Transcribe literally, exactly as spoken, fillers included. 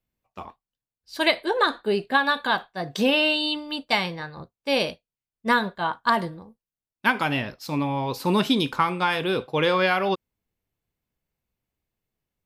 た。それうまくいかなかった原因みたいなのってなんかあるの？なんかね、その、その日に考えるこれをやろう